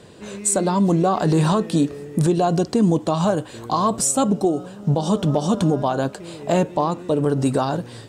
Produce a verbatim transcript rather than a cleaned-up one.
सलामुल्लाह अलैहा की विलादत मुताहर आप सब को बहुत बहुत मुबारक। ए पाक परवरदिगार,